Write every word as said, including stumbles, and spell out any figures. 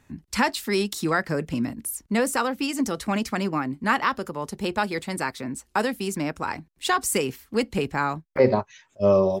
Touch-free Q R code payments. No seller fees until twenty twenty-one. Not applicable to PayPal Here transactions. Other fees may apply. Shop safe with PayPal. Uh,